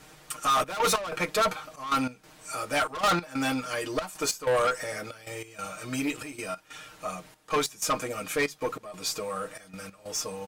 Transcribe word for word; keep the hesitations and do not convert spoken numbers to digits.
uh, that was all I picked up on uh, that run, and then I left the store and I uh, immediately uh, uh, posted something on Facebook about the store, and then also